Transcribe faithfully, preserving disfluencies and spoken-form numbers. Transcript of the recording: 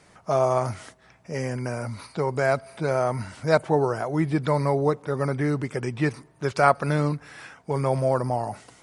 Uh, and uh, so that um, that's where we're at. We just don't know what they're going to do because they just this afternoon. We'll know more tomorrow.